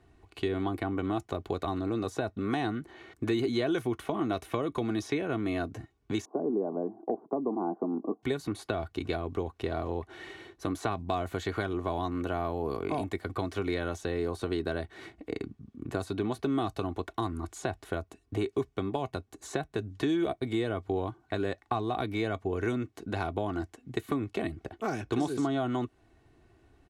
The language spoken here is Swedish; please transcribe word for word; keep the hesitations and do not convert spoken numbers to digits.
och man kan bemöta på ett annorlunda sätt. Men det gäller fortfarande att för att kommunicera med vissa elever, ofta de här som upplevs som stökiga och bråkiga och som sabbar för sig själva och andra och ja. inte kan kontrollera sig och så vidare. Alltså, du måste möta dem på ett annat sätt, för att det är uppenbart att sättet du agerar på, eller alla agerar på runt det här barnet, det funkar inte. Nej, Då precis. måste man göra någon